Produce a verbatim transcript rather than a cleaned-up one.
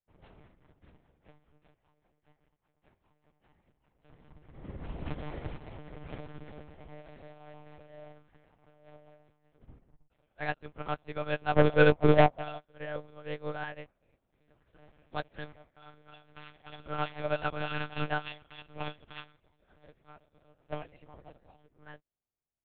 Ragazzi, un pronostico per Napoli per tre a uno regolare. Un pronostico per Napoli.